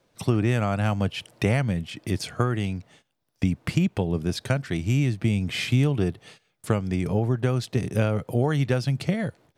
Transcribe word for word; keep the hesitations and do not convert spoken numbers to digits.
clued in on how much damage it's hurting the people of this country. He is being shielded from the overdose, uh, or he doesn't care.